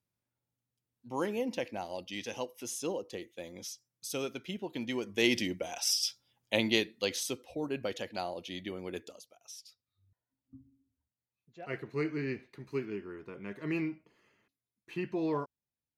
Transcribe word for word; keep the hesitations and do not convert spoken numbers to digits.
bring in technology to help facilitate things so that the people can do what they do best and get like supported by technology doing what it does best. I completely, completely agree with that, Nick. I mean, people are